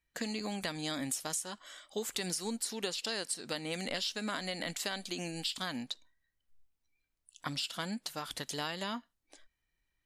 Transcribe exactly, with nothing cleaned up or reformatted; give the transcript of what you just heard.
Kündigung Damien ins Wasser, ruft dem Sohn zu, das Steuer zu übernehmen, er schwimme an den entfernt liegenden Strand. Am Strand wartet Laila.